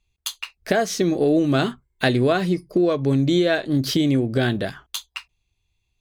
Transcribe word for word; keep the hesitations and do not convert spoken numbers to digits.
Kassim Ouma aliwahi kuwa bondia nchini Uganda.